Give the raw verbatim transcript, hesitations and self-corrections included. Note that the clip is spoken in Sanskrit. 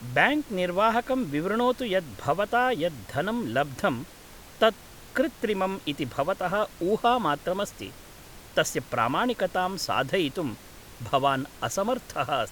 ब्याङ्क् निर्वाहकं विवृणोतु यत् भवता यत् धनं लब्धं तत् कृत्रिमम् इति भवतः ऊहामात्रमस्ति, तस्य प्रामाणिकतां साधयितुं भवान् असमर्थः अस्ति।